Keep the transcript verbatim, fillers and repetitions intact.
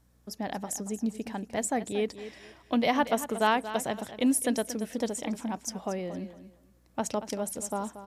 wo es mir halt einfach so signifikant besser geht. Und er hat was gesagt, was einfach instant dazu geführt hat, dass ich angefangen habe zu heulen. Was glaubt ihr, was das war?